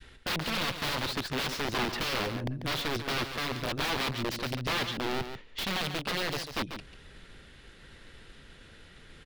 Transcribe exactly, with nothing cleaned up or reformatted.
I do have five or six lessons in Italian, and though she was very afraid about language and studied diligently, she was beginning to speak.